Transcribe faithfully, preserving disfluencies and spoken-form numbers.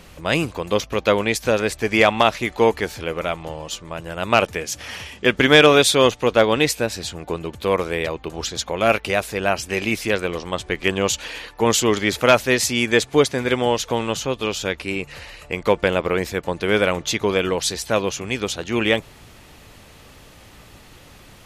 Maín, con dos protagonistas de este día mágico que celebramos mañana martes. El primero de esos protagonistas es un conductor de autobús escolar que hace las delicias de los más pequeños con sus disfraces, y después tendremos con nosotros aquí en COPE, en la provincia de Pontevedra, un chico de los Estados Unidos, a Julian.